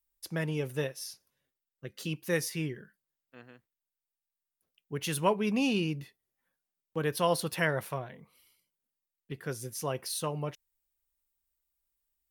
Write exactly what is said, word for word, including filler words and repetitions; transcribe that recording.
many of this. Like, keep this here. Mm-hmm. Which is what we need, but it's also terrifying. Because it's like so much